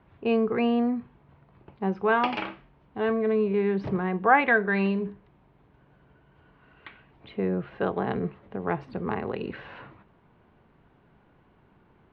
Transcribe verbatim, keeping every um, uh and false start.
in green as well. And I'm going to use my brighter green to fill in the rest of my leaf.